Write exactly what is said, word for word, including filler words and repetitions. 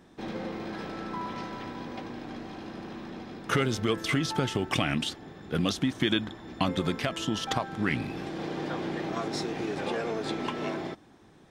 Kurt has built three special clamps that must be fitted onto the capsule's top ring. Obviously, be as gentle as you can.